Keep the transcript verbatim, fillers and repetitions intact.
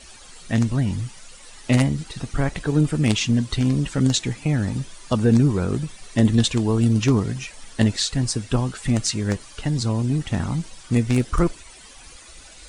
and blame, and to the practical information obtained from Mister Herring of the New Road and Mister William George, an extensive dog fancier at Kensall, Newtown, may be appropriate.